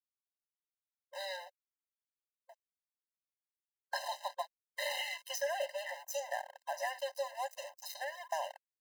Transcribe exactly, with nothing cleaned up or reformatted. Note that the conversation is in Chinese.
嗯，其实我也可以很近的，好像就坐摩铁十分钟就到了。